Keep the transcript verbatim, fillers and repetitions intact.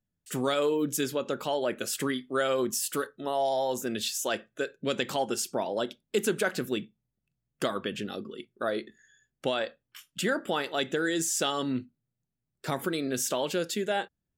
roads is what they're called, like the street roads, strip malls, and it's just like the, what they call the sprawl. Like, it's objectively garbage and ugly, right? But to your point, like, there is some comforting nostalgia to that.